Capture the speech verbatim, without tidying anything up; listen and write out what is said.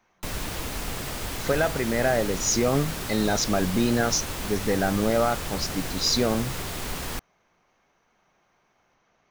Fue la primera elección en las Malvinas desde la nueva Constitución